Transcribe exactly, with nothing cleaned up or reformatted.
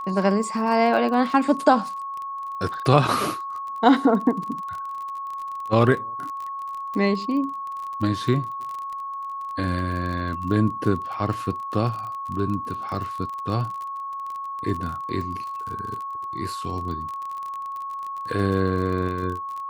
تغلسها عليا يقول لك انا حرف الطه. الطه. طارق. ماشي. ماشي. آه بنت بحرف الطه. بنت بحرف الطه. ايه ده؟ ايه ال- ايه الصعوبة دي؟ آه